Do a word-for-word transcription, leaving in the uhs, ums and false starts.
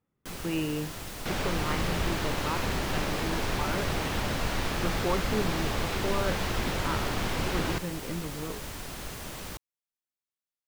We just reminding people about that in the heart before human, before um, we're even in the world.